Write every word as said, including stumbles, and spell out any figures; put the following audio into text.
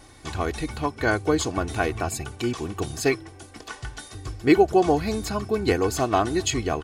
台 TikTok 嘅歸屬問題達成基本共識。美國國務卿參觀耶路撒冷一處由